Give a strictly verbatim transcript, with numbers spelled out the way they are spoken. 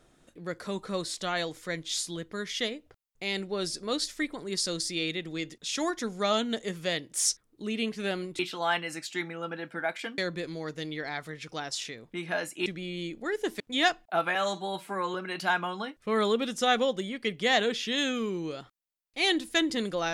Rococo-style French slipper shape, and was most frequently associated with short-run events, leading to them to... Each line is extremely limited production. They're a bit more than your average glass shoe. Because each... To be worth a... Fi- yep. Available for a limited time only. For a limited time only, you could get a shoe. And Fenton glass